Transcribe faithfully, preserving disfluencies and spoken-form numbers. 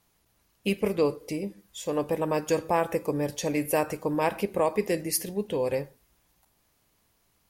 I prodotti sono per la maggior parte commercializzati con marchi propri del distributore.